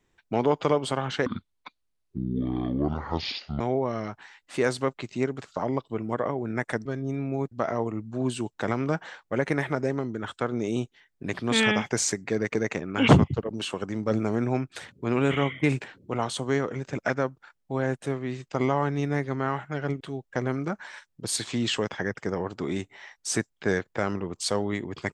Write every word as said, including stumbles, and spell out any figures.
موضوع الطلاق بصراحة شيء، و- وانا حاسس ان هو في اسباب كتير بتتعلق بالمرأة، والنكد بنين موت بقى والبوز والكلام ده. ولكن احنا دايما بنختار ان ايه، نكنسها مم. تحت السجادة كده كأنها شوية تراب مش واخدين بالنا منهم، ونقول الراجل والعصبية وقلة الأدب وبيطلعوا عينينا يا جماعة واحنا غلطوا والكلام ده. بس في شوية حاجات كده برضه ايه، ست بتعمل وبتسوي وبتنكد